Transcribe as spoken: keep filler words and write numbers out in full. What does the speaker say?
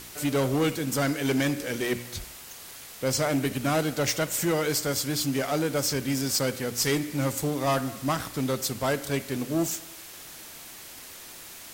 wiederholt in seinem Element erlebt. Dass er ein begnadeter Stadtführer ist, das wissen wir alle, dass er dieses seit Jahrzehnten hervorragend macht und dazu beiträgt, den Ruf